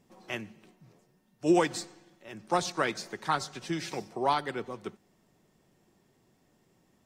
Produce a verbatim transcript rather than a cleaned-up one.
and voids and frustrates the constitutional prerogative of the